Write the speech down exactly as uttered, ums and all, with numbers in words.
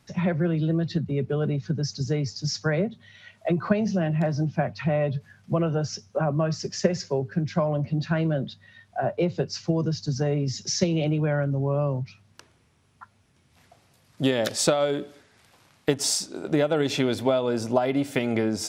have really limited the ability for this disease to spread. And Queensland has in fact had one of the uh, most successful control and containment uh, efforts for this disease seen anywhere in the world. Yeah, so it's the other issue as well is ladyfingers